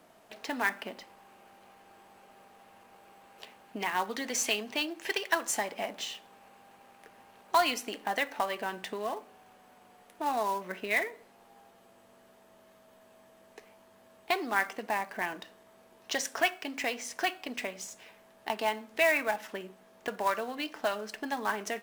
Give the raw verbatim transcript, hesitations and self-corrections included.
to mark it. Now we'll do the same thing for the outside edge. I'll use the other polygon tool over here and mark the background. Just click and trace, click and trace. Again, very roughly. The border will be closed when the lines are